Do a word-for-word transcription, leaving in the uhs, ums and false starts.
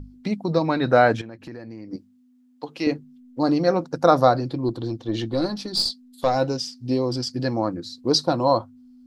pico da humanidade naquele anime. Porque o anime é travado entre lutas entre gigantes, fadas, deuses e demônios. O Escanor